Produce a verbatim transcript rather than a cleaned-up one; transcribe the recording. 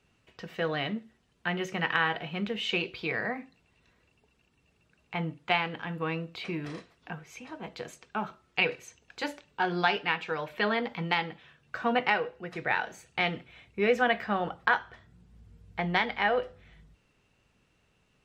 to fill in. I'm just gonna add a hint of shape here. And then I'm going to, oh, see how that just, oh, anyways, just a light natural fill in and then comb it out with your brows. And you always wanna comb up and then out.